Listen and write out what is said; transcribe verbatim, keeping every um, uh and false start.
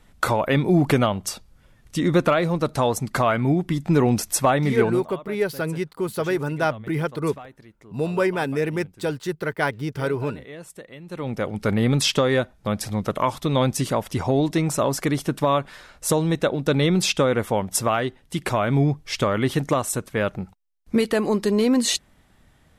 K M U genannt. Die über dreihunderttausend K M U bieten rund zwei Millionen लोकप्रिय संगीतको सबैभन्दा बृहत रूप मुम्बईमा निर्मित चलचित्रका गीतहरू हुन्. Die erste Änderung der Unternehmenssteuer neunzehnhundertachtundneunzig auf die Holdings ausgerichtet war, sollen mit der Unternehmenssteuerreform zwei die K M U steuerlich entlastet werden. Mit dem Unternehmens